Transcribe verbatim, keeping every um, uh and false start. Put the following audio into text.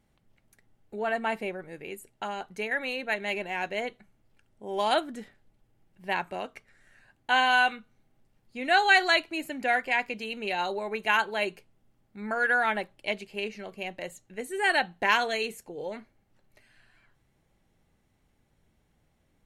One of my favorite movies. Uh, Dare Me by Megan Abbott. Loved that book. Um, you know I like me some dark academia where we got, like, murder on an educational campus. This is at a ballet school.